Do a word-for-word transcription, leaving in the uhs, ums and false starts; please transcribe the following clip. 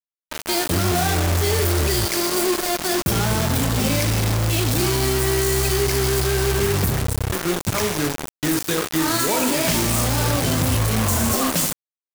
Is there is one